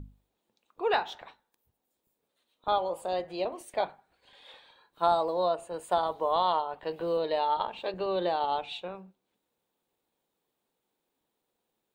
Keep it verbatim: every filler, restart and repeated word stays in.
Гуляшка. Голосая девушка. Голосая собака. Гуляша, гуляша.